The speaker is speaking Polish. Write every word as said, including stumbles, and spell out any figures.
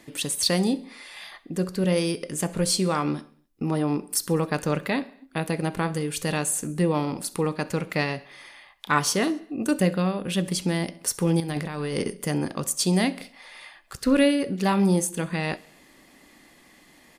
przestrzeni, do której zaprosiłam moją współlokatorkę, a tak naprawdę już teraz byłą współlokatorkę Asię, do tego, żebyśmy wspólnie nagrały ten odcinek, który dla mnie jest trochę